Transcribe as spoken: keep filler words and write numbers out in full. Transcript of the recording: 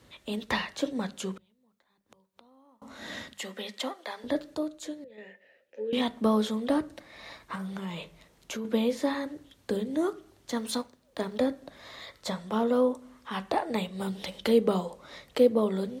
Én tả trước mặt chú bé một hạt bầu to. Chú bé chọn đám đất tốt trước nhà, vùi hạt bầu xuống đất. Hàng ngày chú bé ra tưới nước, chăm sóc đám đất. Chẳng bao lâu hạt đã nảy mầm thành cây bầu. Cây bầu lớn